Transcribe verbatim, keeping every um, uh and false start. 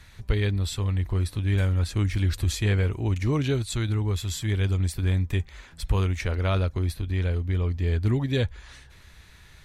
Pa jedno su oni koji studiraju na sveučilištu Sjever u Đurđevcu i drugo su svi redovni studenti s područja grada koji studiraju bilo gdje drugdje.